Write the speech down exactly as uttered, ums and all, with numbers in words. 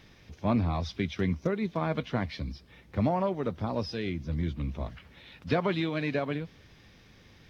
Funhouse featuring thirty-five attractions. Come on over to Palisades Amusement Park. W N E W